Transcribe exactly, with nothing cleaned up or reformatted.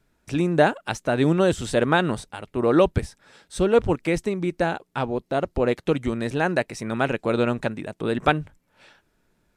linda hasta de uno de sus hermanos, Arturo López, solo porque éste invita a votar por Héctor Yunes Landa, que si no mal recuerdo era un candidato del P A N.